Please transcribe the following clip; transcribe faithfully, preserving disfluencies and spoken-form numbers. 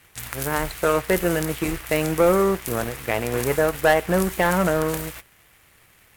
I saw a fiddle in the shoe string, bro. If you want a granny with your dog bite, no, down, oh.